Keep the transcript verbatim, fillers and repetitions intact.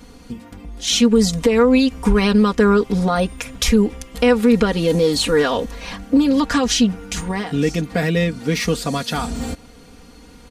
She was very grandmother-like to everybody in Israel. I mean, look how she dressed. लेकिन पहले विश्व समाचार।